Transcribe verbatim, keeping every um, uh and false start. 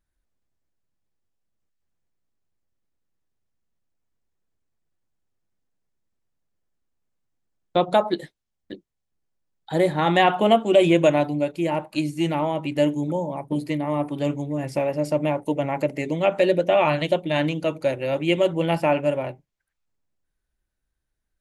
कब का प्ल- अरे हाँ, मैं आपको ना पूरा ये बना दूंगा कि आप इस दिन आओ, आप इधर घूमो, आप उस दिन आओ, आप उधर घूमो, ऐसा वैसा सब मैं आपको बना कर दे दूंगा। आप पहले बताओ आने का प्लानिंग कब कर रहे हो, अब ये मत बोलना साल भर बाद।